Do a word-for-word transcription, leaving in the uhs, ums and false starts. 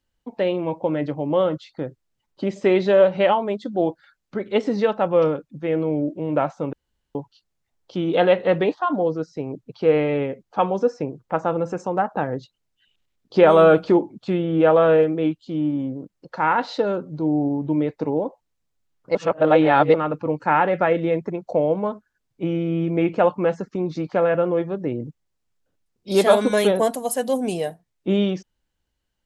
não tem uma comédia romântica que seja realmente boa. Por- Esses dias eu tava vendo um da Sandra Bullock, que ela é, é bem famosa, assim, que é famosa assim, passava na sessão da tarde. Que ela, Hum. que, o- que ela é meio que caixa do, do metrô, ela é abenada por um cara, e vai, ele entra em coma, e meio que ela começa a fingir que ela era noiva dele. E aí vai o que eu Chama penso, Enquanto Você Dormia.